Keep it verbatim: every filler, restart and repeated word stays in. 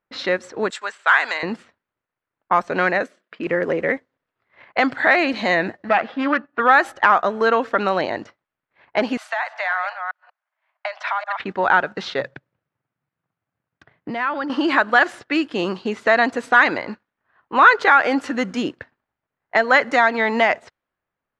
ships, which was Simon's, also known as Peter later, and prayed him that he would thrust out a little from the land. And he sat down and taught the people out of the ship. Now when he had left speaking, he said unto Simon, launch out into the deep, and let down your nets